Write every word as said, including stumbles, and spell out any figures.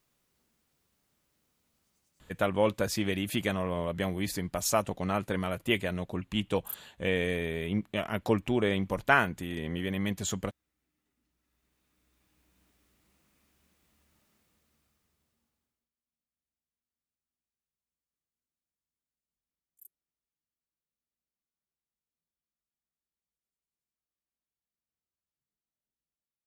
E talvolta si verificano, lo abbiamo visto in passato con altre malattie che hanno colpito eh, in, a colture importanti, mi viene in mente soprattutto